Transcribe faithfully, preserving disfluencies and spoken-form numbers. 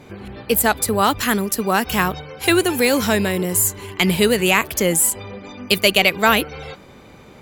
It's up to our panel to work out who are the real homeowners and who are the actors. If they get it right,